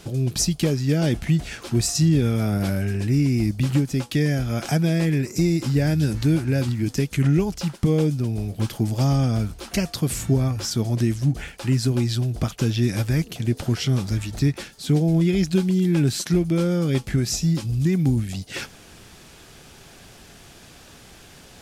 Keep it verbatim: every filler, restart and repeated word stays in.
Psychasia, et puis aussi euh, les bibliothécaires Anaël et Yann de la bibliothèque L'Antipode. On retrouvera quatre fois ce rendez-vous, les horizons partagés avec. Les prochains invités seront Iris deux mille, Slobber et puis aussi Nemovi.